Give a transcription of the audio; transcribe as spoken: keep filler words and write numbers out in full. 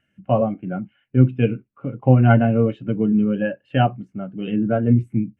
falan filan. Yok işte kornerden rövaşata golünü böyle şey yapmışsın artık böyle ezberlemişsin